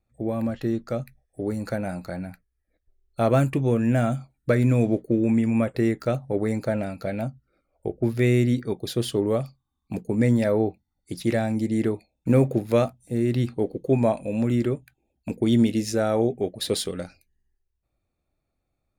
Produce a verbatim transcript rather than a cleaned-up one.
obw'amateeka obwenkanankana. Abantu bonna balina obukuumi mu mateeka obwenkanankana okuva eri okusosolwa mu kumenyawo ekirangiriro n'okuva eri okukuma omuliro mu kuyimirizaawo okusosola.